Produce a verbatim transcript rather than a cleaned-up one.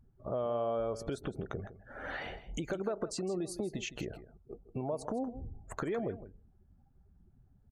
с преступниками. И когда подтянулись ниточки на Москву, в Кремль,